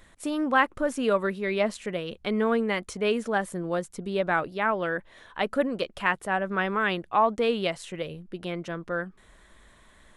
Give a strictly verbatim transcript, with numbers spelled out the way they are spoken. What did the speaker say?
Seeing Black Pussy over here yesterday, and knowing that today's lesson was to be about Yowler, I couldn't get cats out of my mind all day yesterday, began Jumper.